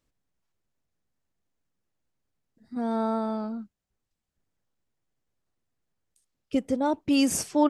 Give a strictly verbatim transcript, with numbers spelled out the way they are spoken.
हाँ, कितना पीसफुल